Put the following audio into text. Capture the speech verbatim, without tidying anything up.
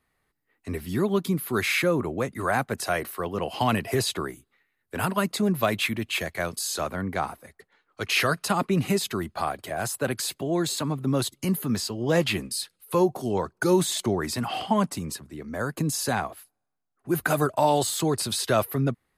And if you're looking for a show to whet your appetite for a little haunted history, then I'd like to invite you to check out Southern Gothic, a chart-topping history podcast that explores some of the most infamous legends, folklore, ghost stories, and hauntings of the American South. We've covered all sorts of stuff from the